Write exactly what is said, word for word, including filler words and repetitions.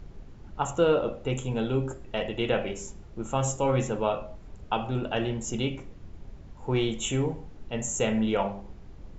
After taking a look at the database, we found stories about Abdul Aleem Siddique, Hoey Choo, and Sam Leong.